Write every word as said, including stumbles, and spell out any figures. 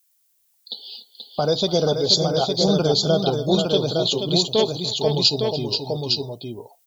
Parece que representa un retrato busto de Jesucristo como su motivo.